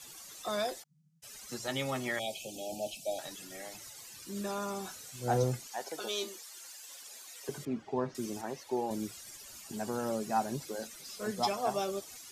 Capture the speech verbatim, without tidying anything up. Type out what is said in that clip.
Alright. Does anyone here actually know much about engineering? No. No. I, I, took I mean... took a few courses in high school and never really got into it. For a job, I would